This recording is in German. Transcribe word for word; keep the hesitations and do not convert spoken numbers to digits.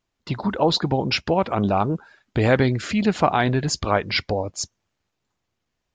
Die gut ausgebauten Sportanlagen beherbergen viele Vereine des Breitensports.